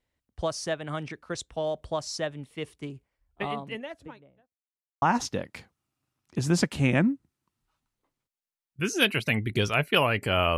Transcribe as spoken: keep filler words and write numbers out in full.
plus seven hundred. Chris Paul, plus seven fifty. Um, and, and that's my name. Plastic. Is this a can? This is interesting because I feel like uh,